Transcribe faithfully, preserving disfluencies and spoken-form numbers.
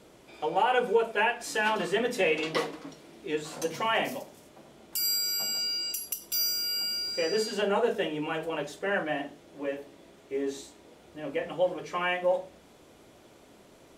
A lot of what that sound is imitating is the triangle. Okay, this is another thing you might want to experiment with, is, you know, getting a hold of a triangle